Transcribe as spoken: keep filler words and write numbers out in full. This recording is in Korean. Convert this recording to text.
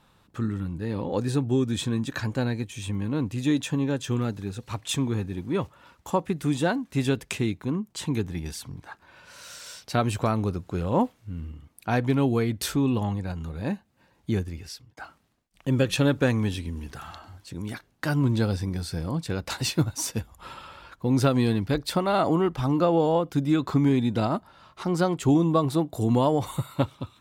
부르는데요. 어디서 뭐 드시는지 간단하게 주시면은 디제이 천이가 전화드려서 밥 친구 해드리고요. 커피 두 잔, 디저트 케이크는 챙겨드리겠습니다. 잠시 광고 듣고요. 음, I've been away too long 이라는 노래 이어드리겠습니다. 임백천의 백뮤직입니다. 지금 약간 문제가 생겼어요. 제가 다시 왔어요. 공삼이오 님, 백천아 오늘 반가워. 드디어 금요일이다. 항상 좋은 방송 고마워.